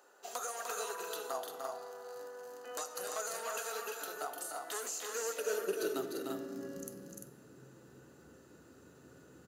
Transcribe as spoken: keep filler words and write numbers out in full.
ఉండగలుగుతున్నాం, భద్రమగా ఉండగలుగుతున్నాం, సంతోషంగా ఉండగలుగుతున్నాం.